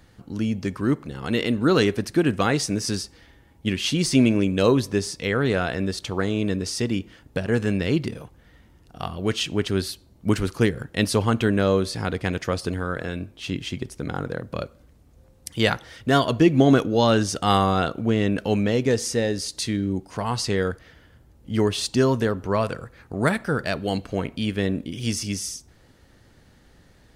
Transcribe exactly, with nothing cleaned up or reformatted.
lead the group now. And and really, if it's good advice, and this is, you know, she seemingly knows this area and this terrain and the city better than they do, uh, which which was which was clear. And so Hunter knows how to kind of trust in her, and she she gets them out of there. But yeah, now a big moment was uh, when Omega says to Crosshair, "You're still their brother." Wrecker at one point even he's he's